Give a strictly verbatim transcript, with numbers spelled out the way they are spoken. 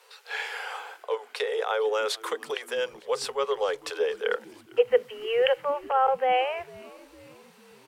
Okay, I will ask quickly then, what's the weather like today there? It's a beautiful fall day.